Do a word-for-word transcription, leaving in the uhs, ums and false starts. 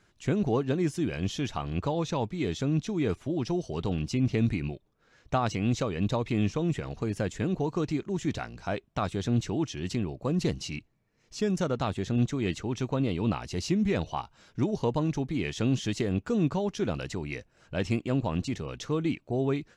全国人力资源市场高校毕业生就业服务周活动今天闭幕。大型校园招聘双选会在全国各地陆续展开，大学生求职进入关键期。现在的大学生就业求职观念有哪些新变化？如何帮助毕业生实现更高质量的就业？来听央广记者车丽、郭威